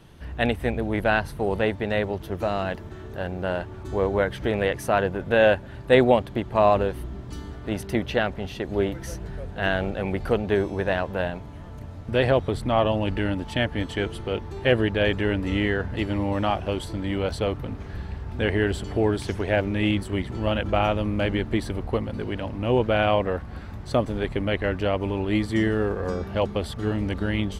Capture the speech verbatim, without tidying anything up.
Anything that we've asked for, they've been able to provide, and uh, we're, we're extremely excited that they they want to be part of these two championship weeks, and, and we couldn't do it without them. They help us not only during the championships, but every day during the year, even when we're not hosting the U S Open. They're here to support us. If we have needs, we run it by them, maybe a piece of equipment that we don't know about, or something that can make our job a little easier or help us groom the greens